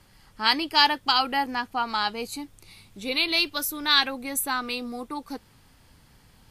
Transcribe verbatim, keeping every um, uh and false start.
હાનિકારક પાવડર નાખવામાં આવે છે, જેને લઈ પશુના આરોગ્ય સામે મોટો ખતરો